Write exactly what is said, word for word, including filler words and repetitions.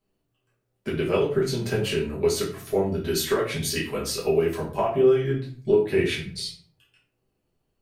The developer's intention was to perform the destruction sequence away from populated locations.